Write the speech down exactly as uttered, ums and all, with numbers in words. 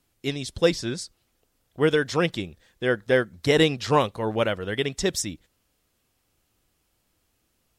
in these places where they're drinking, they're they're getting drunk or whatever, they're getting tipsy.